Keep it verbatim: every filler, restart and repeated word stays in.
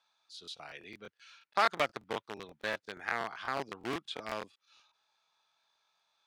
society. But talk about the book a little bit and how, how the roots of